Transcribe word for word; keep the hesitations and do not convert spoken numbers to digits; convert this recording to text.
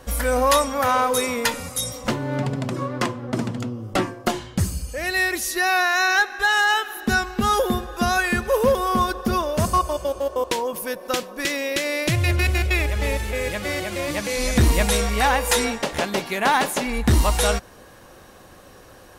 فيهم عويل الارشاد في دمهم بيموتوا في التطبيق. يا من ياسي خليك راسي بطل